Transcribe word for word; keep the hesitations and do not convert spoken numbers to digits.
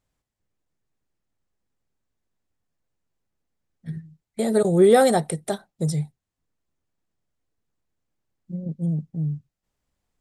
음. 그냥 그럼 올영이 낫겠다. 그지? 음, 음, 음.